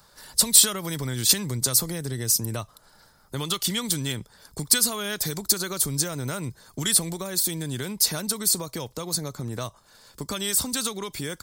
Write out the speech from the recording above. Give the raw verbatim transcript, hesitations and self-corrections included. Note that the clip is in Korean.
청취자 여러분이 보내주신 문자 소개해드리겠습니다. 네, 먼저 김영준님, 국제사회에 대북 제재가 존재하는 한 우리 정부가 할 수 있는 일은 제한적일 수밖에 없다고 생각합니다. 북한이 선제적으로 비핵